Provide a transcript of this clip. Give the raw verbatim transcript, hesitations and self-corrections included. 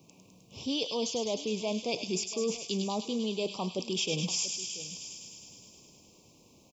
He also represented his schools in multimedia competitions.